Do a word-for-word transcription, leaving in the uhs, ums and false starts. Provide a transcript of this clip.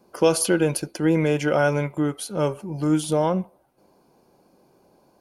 Clustered into three major island groups of Luzon.